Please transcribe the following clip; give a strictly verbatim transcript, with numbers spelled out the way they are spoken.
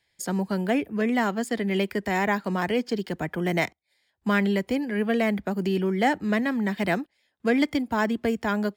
சமூகங்கள் வெள்ள அவசர நிலைக்கு தயாராகுமாறு எச்சரிக்கப்பட்டுள்ளன. மாநிலத்தின் ரிவர்லேண்ட் பகுதியில் உள்ள மனம் நகரம் வெள்ளத்தின் பாதிப்பை தாங்க